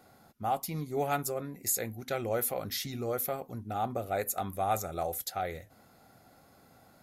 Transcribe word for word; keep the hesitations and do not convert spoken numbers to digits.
Martin Johansson ist ein guter Läufer und Skiläufer und nahm bereits am Wasalauf teil.